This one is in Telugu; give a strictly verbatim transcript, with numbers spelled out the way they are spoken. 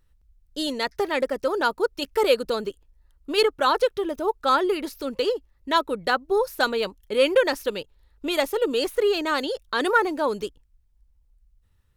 ఈ నత్తనడకతో నాకు తిక్క రేగుతోంది. మీరు ప్రాజెక్టులతో కాళ్ళు ఈడుస్తుంటే నాకు డబ్బు, సమయం రెండూ నష్టమే. మీరసలు మేస్త్రీయేనా అని అనుమానంగా ఉంది.